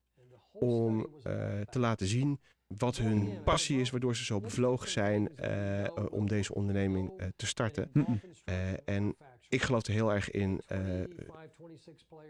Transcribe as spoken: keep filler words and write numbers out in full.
om uh, te laten zien wat hun passie is, waardoor ze zo bevlogen zijn uh, om deze onderneming uh, te starten. Mm-mm. Uh, en ik geloof er heel erg in. Uh,